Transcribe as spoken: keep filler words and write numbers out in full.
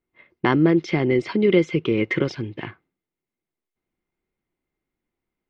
만만치 않은 선율의 세계에 들어선다.